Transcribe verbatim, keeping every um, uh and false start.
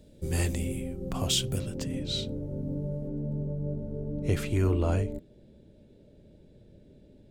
many possibilities. If you like,